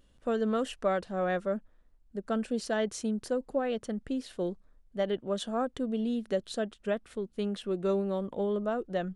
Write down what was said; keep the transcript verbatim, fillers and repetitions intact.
For the most part, however, the countryside seemed so quiet and peaceful that it was hard to believe that such dreadful things were going on all about them.